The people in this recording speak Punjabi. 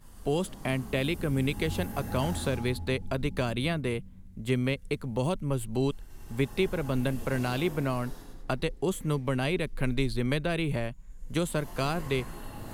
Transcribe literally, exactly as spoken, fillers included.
post and telecommunication account service ਦੇ ਅਧਿਕਾਰੀਆਂ ਦੇ ਜਿੰਮੇ ਇੱਕ ਬਹੁਤ ਮਜ਼ਬੂਤ ਵਿੱਤੀ ਪ੍ਰਬੰਧਨ ਪ੍ਰਣਾਲੀ ਬਣਾਉਣ ਅਤੇ ਉਸ ਨੂੰ ਬਣਾਈ ਰੱਖਣ ਦੀ ਜ਼ਿੰਮੇਦਾਰੀ ਹੈ, ਜੋ ਸਰਕਾਰ ਦੇ